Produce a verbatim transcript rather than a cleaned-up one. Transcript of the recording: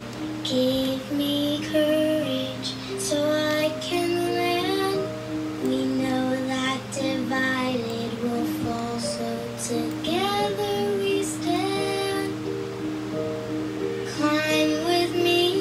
Give me courage so I can land. We know that divided we'll fall, so together we stand. Climb with me.